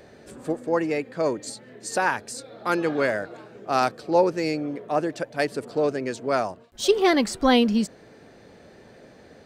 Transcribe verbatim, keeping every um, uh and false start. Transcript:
forty-eight coats, socks, underwear, uh, clothing, other t types of clothing as well. Sheehan explained he's